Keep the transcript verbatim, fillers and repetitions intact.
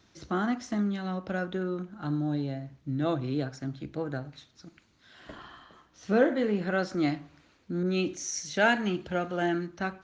Spánek jsem měla opravdu a moje nohy, jak jsem ti povedal, svrbily hrozně. Nic, žádný problém, tak